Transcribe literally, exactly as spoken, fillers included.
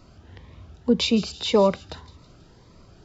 учить черт